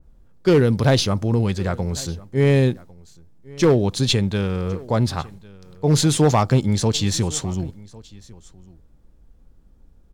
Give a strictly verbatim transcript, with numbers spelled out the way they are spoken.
个人不太喜欢波伦威这家公司，因为就我之前的观察，公司说法跟营收其实是有出入。